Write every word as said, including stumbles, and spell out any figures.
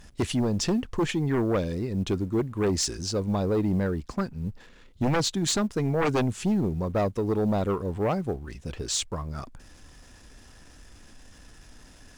If you intend pushing your way into the good graces of my Lady Mary Clinton, you must do something more than fume about the little matter of rivalry that has sprung up.